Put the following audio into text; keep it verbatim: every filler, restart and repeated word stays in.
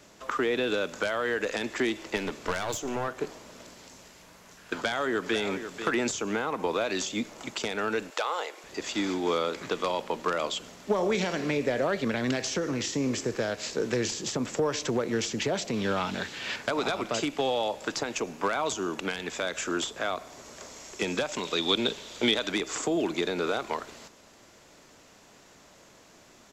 created a barrier to entry in the browser market. The barrier being pretty insurmountable. That is, you, you can't earn a dime if you uh, develop a browser. Well, we haven't made that argument. I mean, that certainly seems that that's, uh, there's some force to what you're suggesting, Your Honor. That would, that would uh, keep all potential browser manufacturers out indefinitely, wouldn't it? I mean, you have to be a fool to get into that market.